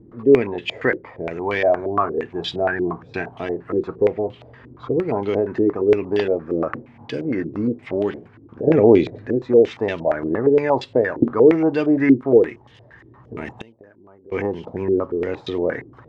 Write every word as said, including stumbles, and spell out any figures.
doing the trick uh, the way I wanted it, this ninety-one percent isopropyl. So we're going to go ahead and take a little bit of uh, W D forty. That always, that's the old standby. When everything else fails, go to the W D forty. And I think that might go ahead and clean it up the rest of the way.